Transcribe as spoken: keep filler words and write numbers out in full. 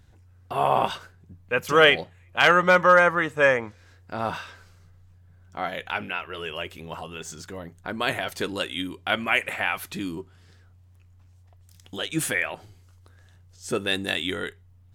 Oh, that's double. Right. I remember everything. Uh, all right, I'm not really liking how this is going. I might have to let you, I might have to let you fail so then that you're